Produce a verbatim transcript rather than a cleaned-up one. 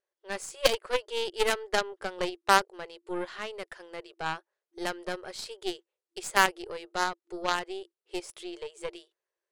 ꯉꯁꯤ ꯑꯩꯈꯣꯏꯒꯤ ꯏꯔꯝꯗꯝ ꯀꯪꯂꯩꯄꯥꯛ ꯃꯅꯤꯄꯨꯔ ꯍꯥꯏꯅ ꯈꯪꯅꯔꯤꯕ ꯂꯝꯗꯝ ꯑꯁꯤꯒꯤ ꯏꯁꯥꯒꯤ ꯑꯣꯏꯕ ꯄꯨꯋꯥꯔꯤ ꯍꯤꯁꯇ꯭ꯔꯤ ꯂꯩꯖꯔꯤ꯫